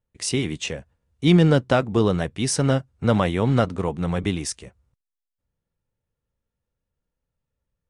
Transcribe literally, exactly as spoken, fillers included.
Алексеевича, именно так было написано на моем надгробном обелиске.